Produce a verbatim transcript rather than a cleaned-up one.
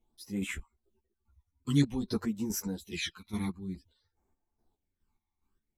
встречу. У них будет только единственная встреча, которая будет